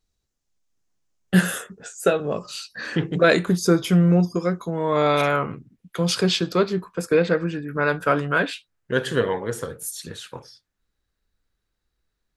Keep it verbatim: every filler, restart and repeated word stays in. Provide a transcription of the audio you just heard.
Ça marche. Bah écoute, ça, tu me montreras quand, euh, quand je serai chez toi, du coup, parce que là, j'avoue, j'ai du mal à me faire l'image. Là, tu verras, en vrai, ça va être stylé, je pense.